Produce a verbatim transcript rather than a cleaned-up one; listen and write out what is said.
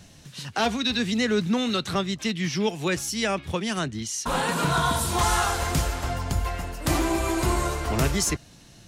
À vous de deviner le nom de notre invité du jour. Voici un premier indice. Mon indice est